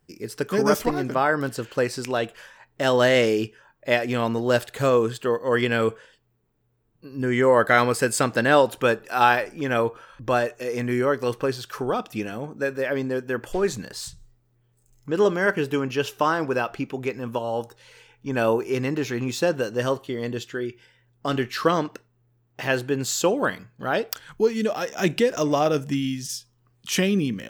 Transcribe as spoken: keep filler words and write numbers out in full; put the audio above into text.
It's the corrupting environments of places like L A, at, you know, on the left coast, or, or, you know, New York. I almost said something else, but I, you know, but in New York, those places corrupt, you know, they, they, I mean, they're, they're poisonous. Middle America is doing just fine without people getting involved, you know, in industry. And you said that the healthcare industry under Trump has been soaring, right? Well, you know, I, I get a lot of these chain emails